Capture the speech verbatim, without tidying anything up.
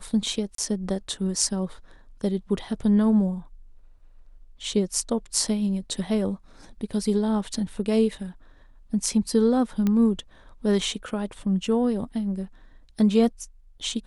Often she had said that to herself, that it would happen no more. She had stopped saying it to Hale, because he laughed and forgave her, and seemed to love her mood, whether she cried from joy or anger, and yet she